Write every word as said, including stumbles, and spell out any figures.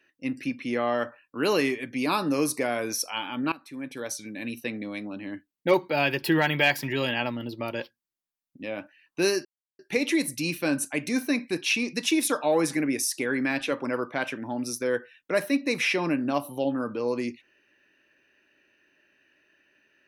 in P P R. Really, beyond those guys, I'm not too interested in anything New England here. Nope, uh, the two running backs and Julian Edelman is about it. Yeah. The Patriots defense, I do think the Chief, the Chiefs are always going to be a scary matchup whenever Patrick Mahomes is there, but I think they've shown enough vulnerability